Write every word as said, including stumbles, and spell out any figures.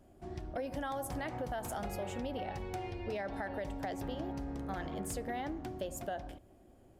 Or you can always connect with us on social media. We are Park Ridge Presby on Instagram, Facebook,